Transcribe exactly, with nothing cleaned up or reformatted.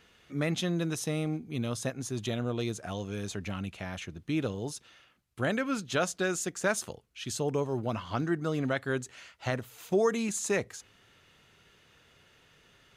Mentioned in the same, you know, sentences generally as Elvis or Johnny Cash or the Beatles, Brenda was just as successful. She sold over one hundred million records, had forty-six